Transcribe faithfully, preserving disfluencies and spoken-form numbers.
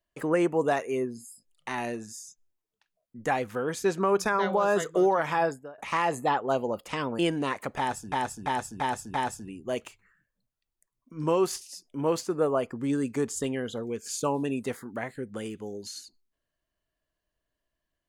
label that is as diverse as Motown was, was like Motown. Or has the has that level of talent in that capacity, capacity, capacity, capacity. Like most most of the like really good singers are with so many different record labels.